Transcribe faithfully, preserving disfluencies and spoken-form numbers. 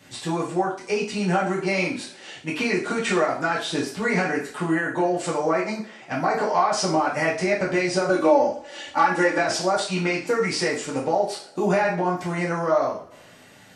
to have worked eighteen hundred games. Nikita Kucherov notched his three hundredth career goal for the Lightning, and Michael Osamont had Tampa Bay's other goal. Andrei Vasilevsky made thirty saves for the Bolts, who had won three in a row.